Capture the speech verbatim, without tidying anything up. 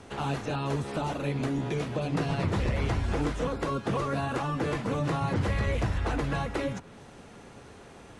आजा सारे मूड बना के, पूछो तो थोड़ा राउंड घुमा के अन्ना के